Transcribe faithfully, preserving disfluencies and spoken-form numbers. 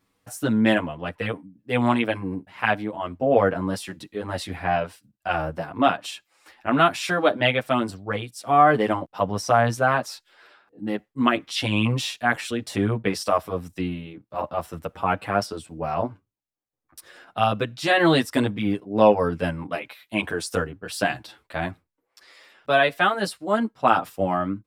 That's the minimum. Like they they won't even have you on board unless you're unless you have uh, that much. And I'm not sure what Megafone's rates are. They don't publicize that. They might change actually too, based off of the off of the podcast as well. Uh, but generally, it's going to be lower than like Anchor's thirty percent. Okay. But I found this one platform